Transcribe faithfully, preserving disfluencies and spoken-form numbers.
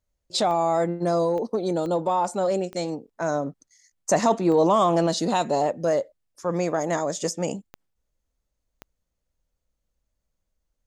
H R, no, you know, no boss, no anything um, to help you along unless you have that. But for me right now, it's just me.